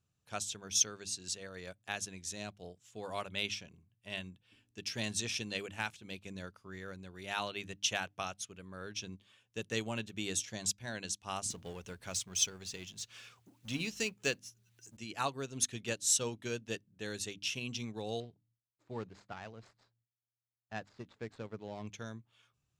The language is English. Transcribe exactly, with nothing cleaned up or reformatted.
customer services area as an example for automation and the transition they would have to make in their career and the reality that chatbots would emerge and that they wanted to be as transparent as possible with their customer service agents. Do you think that the algorithms could get so good that there is a changing role for the stylists at Stitch Fix over the long term?